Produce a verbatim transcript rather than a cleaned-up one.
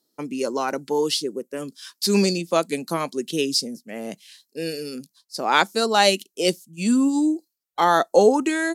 gonna be a lot of bullshit with them. Too many fucking complications, man. Mm-mm. So I feel like if you are older